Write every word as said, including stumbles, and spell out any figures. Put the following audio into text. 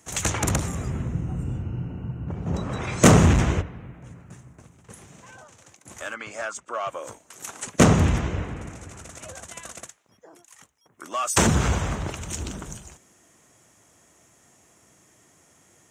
Enemy has Bravo. We lost it.